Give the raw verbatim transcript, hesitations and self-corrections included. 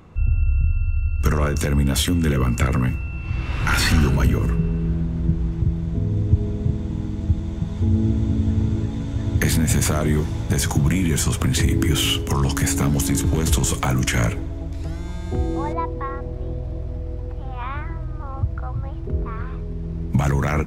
Pero la determinación de levantarme ha sido mayor. Es necesario descubrir esos principios por los que estamos dispuestos a luchar. Hola, papi. Te amo. ¿Cómo estás? Valorar